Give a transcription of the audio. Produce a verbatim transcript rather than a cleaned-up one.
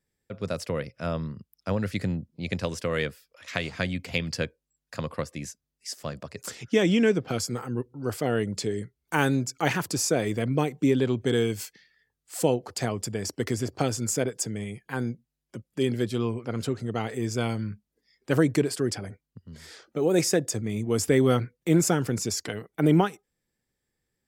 with that story. Um, I wonder if you can you can tell the story of how you, how you came to come across these these five buckets. Yeah, you know the person that I'm re- referring to, and I have to say there might be a little bit of folk tale to this because this person said it to me, and the, the individual that I'm talking about is um, they're very good at storytelling. Mm-hmm. But what they said to me was they were in San Francisco, and they might